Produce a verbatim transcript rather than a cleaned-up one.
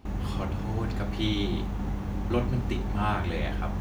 ขอโทษครับพี่รถมันติดมากเลยครับ